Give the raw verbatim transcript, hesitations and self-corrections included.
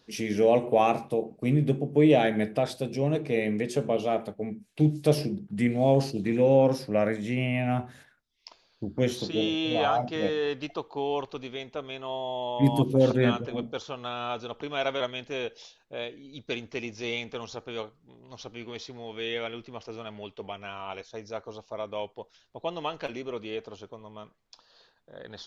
deciso al quarto, quindi dopo poi hai metà stagione che è invece basata con, tutta su, di nuovo su di loro, sulla regina, su questo, quello, Sì, quell'altro. anche Dito Corto diventa meno Vito Corleone affascinante come diventa- personaggio. No, prima era veramente eh, iperintelligente, non sapeva, non sapevi come si muoveva. L'ultima stagione è molto banale, sai già cosa farà dopo. Ma quando manca il libro dietro, secondo me, eh, ne